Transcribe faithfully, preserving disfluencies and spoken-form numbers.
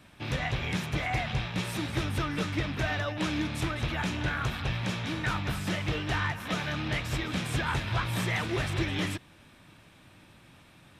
Whiskey is